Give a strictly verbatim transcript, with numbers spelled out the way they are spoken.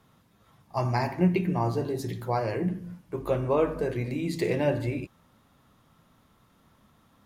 A magnetic nozzle is required to convert the released energy into kinetic energy.